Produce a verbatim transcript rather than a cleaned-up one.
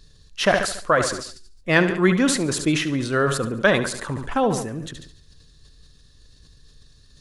checks prices, and reducing the specie reserves of the banks compels them to